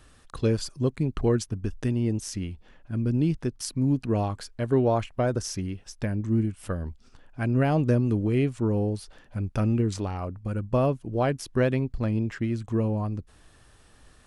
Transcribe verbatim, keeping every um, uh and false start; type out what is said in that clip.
cliffs looking towards the Bithynian Sea, and beneath its smooth rocks, ever washed by the sea, stand rooted firm. And round them the wave rolls and thunders loud, but above, wide-spreading plane trees grow on the